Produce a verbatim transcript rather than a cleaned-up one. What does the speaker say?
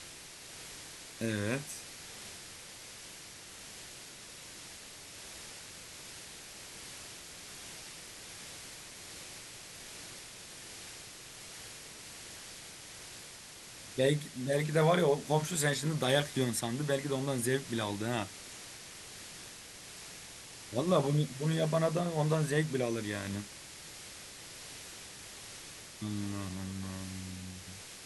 Evet. Belki, belki de var ya, o komşu sen şimdi dayak yiyorsun sandı. Belki de ondan zevk bile aldı ha. Vallahi bunu, bunu yapan adam ondan zevk bile alır yani. Allah Allah.